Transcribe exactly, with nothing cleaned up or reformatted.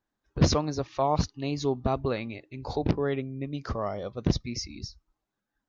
The song is a fast nasal babbling incorporating mimicry of other species.